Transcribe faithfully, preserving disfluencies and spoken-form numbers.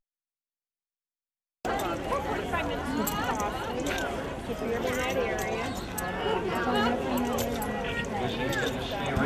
If you're in that area.